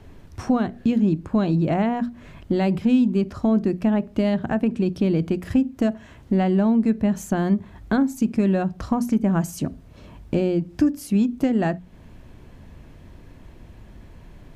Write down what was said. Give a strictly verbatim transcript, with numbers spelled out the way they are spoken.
.iri.ir, la grille des trente caractères avec lesquels est écrite la langue persane ainsi que leur translittération. Et tout de suite, la